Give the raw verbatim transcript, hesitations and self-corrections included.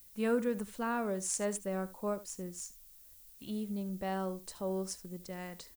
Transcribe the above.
The odour of the flowers says they are corpses. The evening bell tolls for the dead.